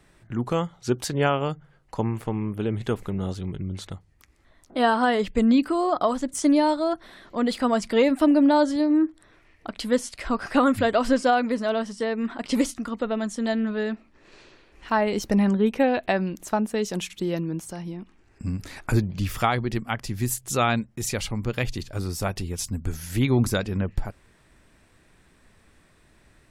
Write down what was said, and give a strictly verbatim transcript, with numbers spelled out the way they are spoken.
Luca, siebzehn Jahre, komme vom Wilhelm-Hittorf-Gymnasium in Münster. Ja, hi, ich bin Nico, auch siebzehn Jahre und ich komme aus Greven vom Gymnasium. Aktivist kann man vielleicht auch so sagen, wir sind alle aus derselben Aktivistengruppe, wenn man es so nennen will. Hi, ich bin Henrike, ähm, zwanzig und studiere in Münster hier. Also die Frage mit dem Aktivistsein ist ja schon berechtigt. Also seid ihr jetzt eine Bewegung, seid ihr eine Partei?